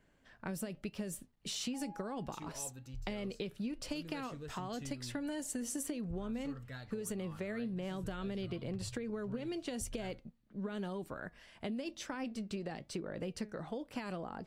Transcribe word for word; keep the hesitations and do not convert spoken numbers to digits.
I was like, because she's a girl boss. And if you take out politics from this, this is a woman sort of who is in a very right? male-dominated industry where break. women just get run over. And they tried to do that to her. They took her whole catalog.